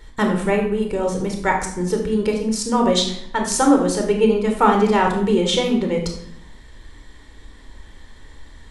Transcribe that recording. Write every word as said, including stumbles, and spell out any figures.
I'm afraid we girls at Miss Braxton's have been getting snobbish, and some of us are beginning to find it out and be ashamed of it.